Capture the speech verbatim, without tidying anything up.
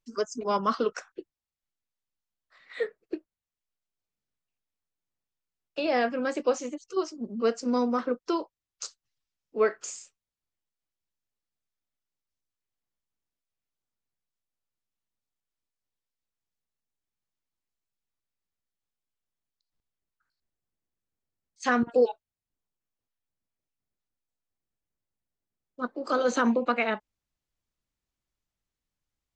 buat semua makhluk. Iya, afirmasi positif tuh buat semua makhluk tuh works. Sampo. Aku kalau sampo pakai apa?